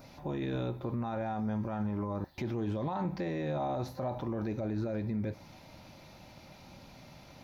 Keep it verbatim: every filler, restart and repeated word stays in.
Apoi turnarea membranelor hidroizolante, a straturilor de egalizare din beton.